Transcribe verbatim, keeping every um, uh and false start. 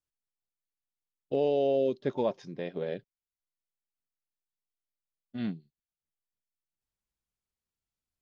어, 될 것 같은데, 왜? 음,